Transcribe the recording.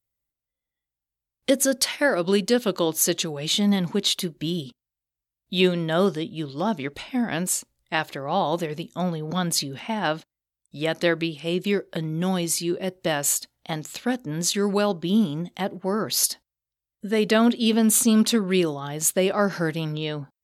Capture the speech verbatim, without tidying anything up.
It's a terribly difficult situation in which to be. You know that you love your parents. After all, they're the only ones you have, yet their behavior annoys you at best and threatens your well-being at worst. They don't even seem to realize they are hurting you,